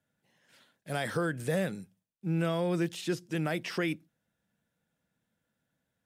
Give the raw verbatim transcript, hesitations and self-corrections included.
And I heard then, no, that's just the nitrate